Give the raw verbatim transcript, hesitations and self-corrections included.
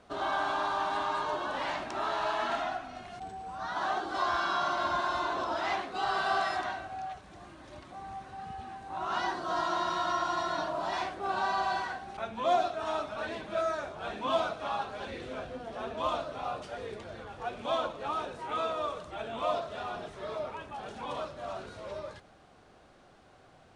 الموت يا سعود، الموت يا سعود، الموت يا سعود.